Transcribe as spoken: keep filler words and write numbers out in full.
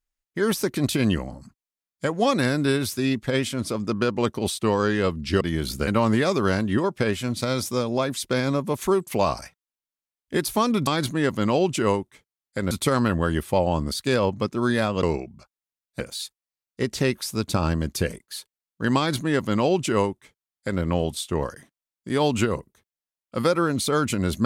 Here's the continuum. At one end is the patience of the biblical story of Judas, and on the other end, your patience has the lifespan of a fruit fly. It's fun to remind me of an old joke and determine where you fall on the scale, but the reality is, it takes the time it takes. Reminds me of an old joke and an old story. The old joke. A veteran surgeon is